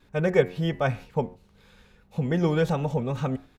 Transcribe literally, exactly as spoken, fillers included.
แล้วถ้าเกิดพี่ไปผมผมไม่รู้ด้วยซ้ำว่าผมต้องทำ